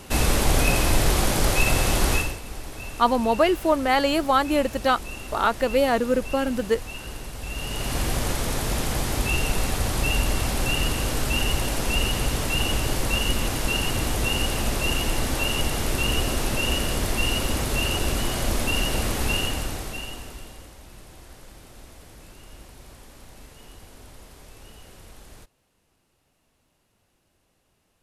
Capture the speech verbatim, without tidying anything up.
அவன் mobile phone மேலேயே வாந்தி எடுத்துட்டான். பார்க்கவே அருவருப்பா இருந்தது.